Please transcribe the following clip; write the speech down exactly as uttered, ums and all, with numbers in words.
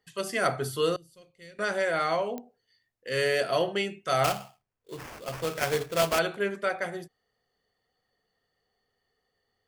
Tipo assim, ah, a pessoa só quer, na real, é, aumentar o- a sua carga de trabalho para evitar a carga de